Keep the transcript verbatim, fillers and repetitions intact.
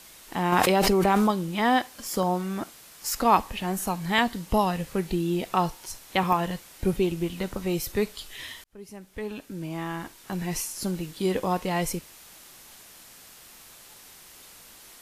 Jeg tror det er mange som skaper seg en sannhet bare fordi at jeg har et profilbilde på Facebook, for eksempel med en hest som ligger, og at jeg sitter